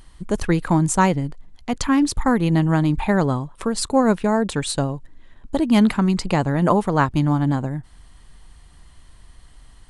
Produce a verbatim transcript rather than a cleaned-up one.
The three coincided, at times parting and running parallel for a score of yards or so, but again coming together and overlapping one another.